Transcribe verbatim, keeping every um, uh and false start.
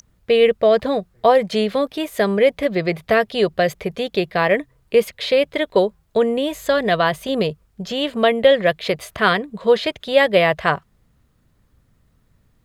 पेड़ पौधों और जीवों की समृद्ध विविधता की उपस्थिति के कारण इस क्षेत्र को उन्नीस सौ नवासी में जीवमंडल रक्षित स्थान घोषित किया गया था।